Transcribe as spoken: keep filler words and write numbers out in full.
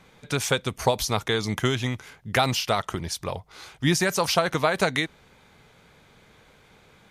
Fette, fette Props nach Gelsenkirchen, ganz stark Königsblau. Wie es jetzt auf Schalke weitergeht,